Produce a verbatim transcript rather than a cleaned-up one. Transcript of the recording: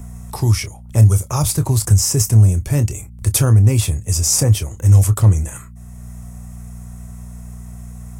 crucial, and with obstacles consistently impending, determination is essential in overcoming them.